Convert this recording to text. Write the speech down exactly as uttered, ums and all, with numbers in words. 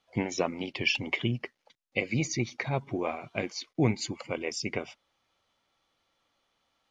Im Samnitischen Krieg erwies sich Capua als unzuverlässiger.